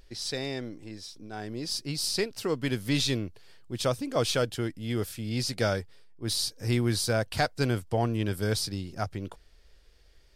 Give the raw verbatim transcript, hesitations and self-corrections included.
Sam, his name is, he's sent through a bit of vision, which I think I showed to you a few years ago. It was He was uh, captain of Bond University up in...